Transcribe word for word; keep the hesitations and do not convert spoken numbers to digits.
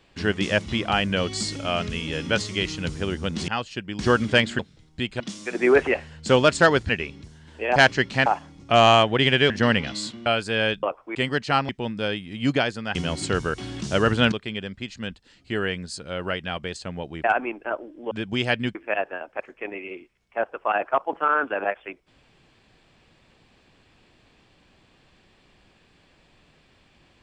The F B I notes on the investigation of Hillary Clinton's house should be. Jordan, thanks for becoming. Good to be with you. So let's start with Kennedy. Yeah. Patrick Kent. Uh, what are you going to do joining us? As uh, Gingrich on people, in the, you guys in that email server, uh, representative looking at impeachment hearings uh, right now based on what we. Yeah, I mean, uh, look, we had new. We've had uh, Patrick Kennedy testify a couple times. I've actually.